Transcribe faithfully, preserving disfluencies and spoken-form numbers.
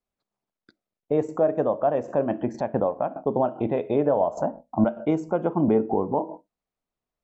এ স্কয়ারকে দরকার, এ স্কয়ার ম্যাট্রিক্সটাকে দরকার। তো তোমার এটা এ দেওয়া আছে, আমরা এ স্কয়ার যখন বের করব